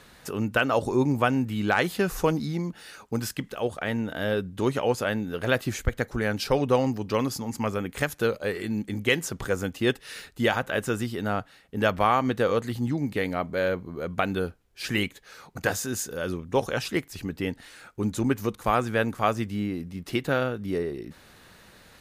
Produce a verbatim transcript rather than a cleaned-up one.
Und dann auch irgendwann die Leiche von ihm. Und es gibt auch einen, äh, durchaus einen relativ spektakulären Showdown, wo Jonathan uns mal seine Kräfte äh, in, in Gänze präsentiert, die er hat, als er sich in der, in der Bar mit der örtlichen Jugendgängerbande äh, schlägt. Und das ist, also doch, er schlägt sich mit denen. Und somit wird quasi, werden quasi die, die Täter, die